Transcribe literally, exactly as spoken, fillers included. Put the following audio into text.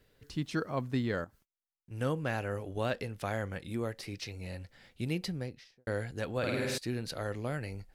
Teacher of the Year. No matter what environment you are teaching in, you need to make sure that what your students are learning